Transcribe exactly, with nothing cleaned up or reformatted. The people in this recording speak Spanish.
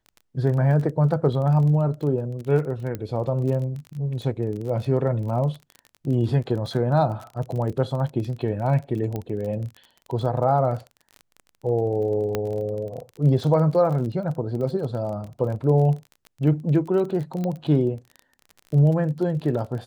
O sea, imagínate cuántas personas han muerto y han re- regresado también, o sea, que han sido reanimados y dicen que no se ve nada. Ah, como hay personas que dicen que ven ángeles o que ven cosas raras. O... Y eso pasa en todas las religiones, por decirlo así. O sea, por ejemplo, yo, yo creo que es como que un momento en que la fe